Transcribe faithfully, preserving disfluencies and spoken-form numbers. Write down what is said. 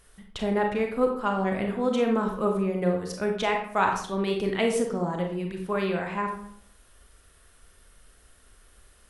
Turn up your coat collar and hold your muff over your nose, or Jack Frost will make an icicle out of you before you are half